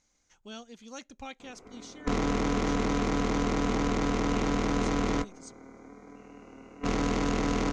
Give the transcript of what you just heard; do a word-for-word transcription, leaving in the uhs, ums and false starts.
Well, if you like the podcast, please share it.